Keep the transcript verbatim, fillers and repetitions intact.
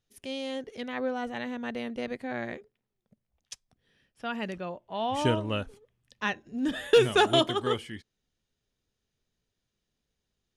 scanned and I realized I didn't have my damn debit card. So I had to go all. You should have left. I no, so, with the groceries.